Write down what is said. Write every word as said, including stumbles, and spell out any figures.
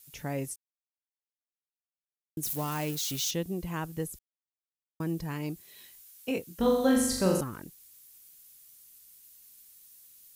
tries why she shouldn't have this one time. It, the list goes on.